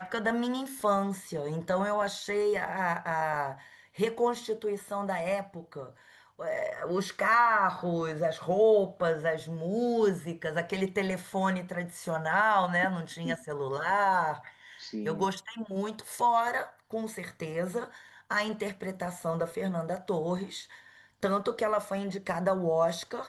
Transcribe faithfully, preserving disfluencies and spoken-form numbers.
época da minha infância. Então eu achei a, a reconstituição da época, eh, os carros, as roupas, as músicas, aquele telefone tradicional, né? Não tinha celular. Eu Sim. gostei muito, fora, com certeza, a interpretação da Fernanda Torres, tanto que ela foi indicada ao Oscar